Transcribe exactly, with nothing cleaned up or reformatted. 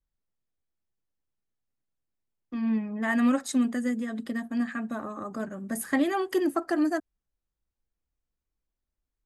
امم لا، انا ما روحتش المنتزه دي قبل كده، فانا حابه اجرب. بس خلينا ممكن نفكر مثلا.